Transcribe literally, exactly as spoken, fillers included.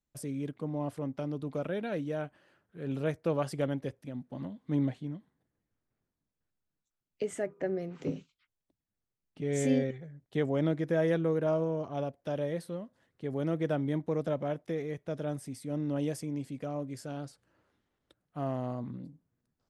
seguir como afrontando tu carrera y ya el resto básicamente es tiempo, ¿no? Me imagino. Exactamente. Sí, Qué, qué bueno que te hayas logrado adaptar a eso. Qué bueno que también por otra parte esta transición no haya significado quizás